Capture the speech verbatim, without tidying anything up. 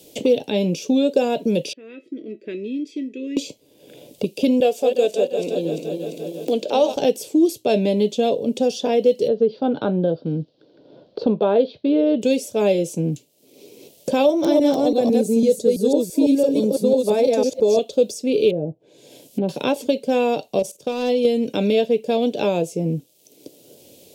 einen Schulgarten mit Schafen und Kaninchen durch. Die Kinder vergötterten ihn. Und auch als Fußballmanager unterscheidet er sich von anderen. Zum Beispiel durchs Reisen. Kaum einer organisierte so viele und so weite Sporttrips wie er. Nach Afrika, Australien, Amerika und Asien.